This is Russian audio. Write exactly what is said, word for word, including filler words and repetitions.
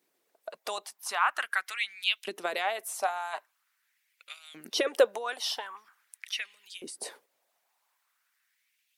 тот театр, который не притворяется э, чем-то большим, чем он есть.